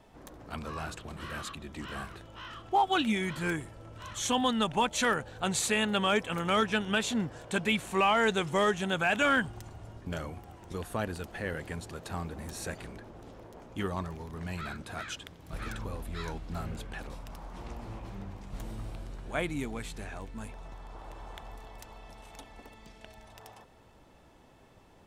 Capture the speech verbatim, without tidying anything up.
I'm the last one who'd ask you to do that. What will you do? Summon the Butcher and send him out on an urgent mission to deflower the Virgin of Aedirn? No. We'll fight as a pair against Latond and his second. Your honor will remain untouched, like a twelve-year-old nun's petal. Why do you wish to help me?